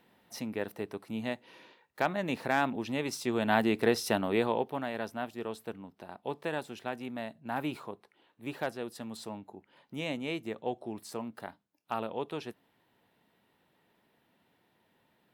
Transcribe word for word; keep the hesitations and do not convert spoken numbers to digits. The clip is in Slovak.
Ratzinger v tejto knihe. Kamenný chrám už nevystihuje nádej kresťanov, jeho opona je raz navždy roztrhnutá. Odteraz už hľadíme na východ, k vychádzajúcemu slnku. Nie, nejde o kult slnka, ale o to, že